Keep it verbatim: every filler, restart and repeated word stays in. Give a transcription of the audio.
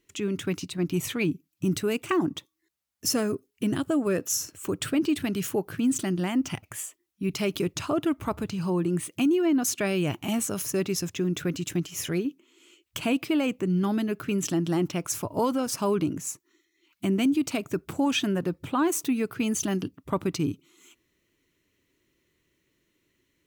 June twenty twenty-three into account. So, in other words, for twenty twenty-four Queensland land tax, you take your total property holdings anywhere in Australia as of thirtieth of June twenty twenty-three, calculate the nominal Queensland land tax for all those holdings, and then you take the portion that applies to your Queensland property